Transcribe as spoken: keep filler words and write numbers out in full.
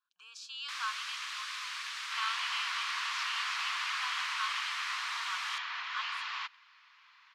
ദേശീയ കായിക വിനോദവും കാനഡയുടെ ദേശീയ ശൈത്യകാല കായിക വിനോദവുമാണ് ഐസ് ഹോക്കി.